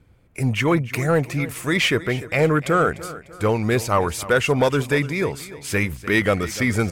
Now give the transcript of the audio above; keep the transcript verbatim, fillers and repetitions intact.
Enjoy guaranteed free shipping and returns. Don't miss our special Mother's Day deals. Save big on the season's